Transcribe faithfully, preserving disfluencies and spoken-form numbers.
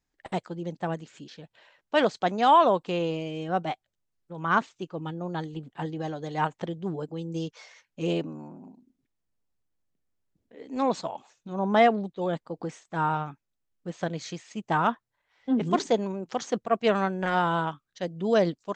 ecco, diventava difficile. Poi lo spagnolo che vabbè, lo mastico, ma non al li al livello delle altre due, quindi, ehm ehm, non lo so, non ho mai avuto, ecco, questa questa necessità e Mh-mh. forse non forse proprio non cioè due il for